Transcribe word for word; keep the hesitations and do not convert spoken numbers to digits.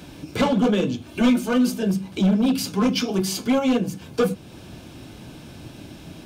pilgrimage, doing, for instance, a unique spiritual experience, the